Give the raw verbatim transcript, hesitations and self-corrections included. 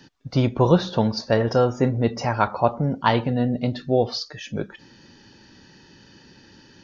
Die Brüstungsfelder sind mit Terrakotten eigenen Entwurfs geschmückt.